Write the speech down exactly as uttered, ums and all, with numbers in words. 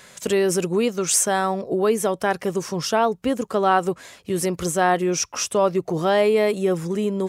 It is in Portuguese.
Os três arguidos são o ex-autarca do Funchal, Pedro Calado, e os empresários Custódio Correia e Avelino